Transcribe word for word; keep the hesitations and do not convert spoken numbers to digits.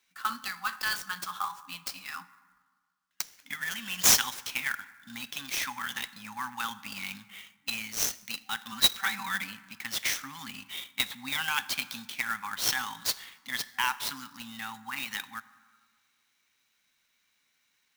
come through. What does mental health mean to you? It really means self-care, making sure that your well-being is the utmost priority, because truly, if we are not taking care of ourselves, there's absolutely no way that we're